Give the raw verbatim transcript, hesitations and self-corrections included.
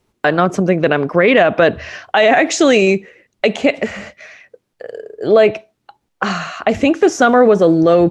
not something that I'm great at, but I actually, I can't, like, I think the summer was a low